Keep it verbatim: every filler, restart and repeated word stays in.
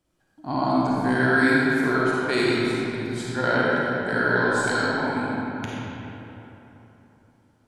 On the very first page, it described a burial ceremony.